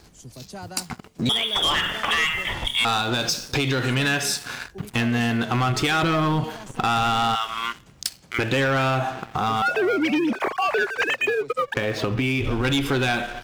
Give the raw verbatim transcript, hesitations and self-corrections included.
Uh, that's Pedro Jimenez, and then Amontillado, um, Madera. Uh, okay, so be ready for that